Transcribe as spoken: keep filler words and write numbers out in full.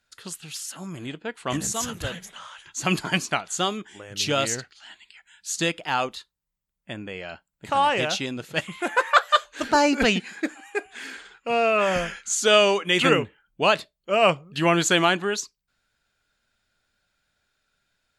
Because there's so many to pick from. And some sometimes that, not. Sometimes not. Some landing just gear. landing gear stick out, and they uh they kind of hit you in the face. The baby. uh, so Nathan, Drew. What? Oh, do you want me to say mine first?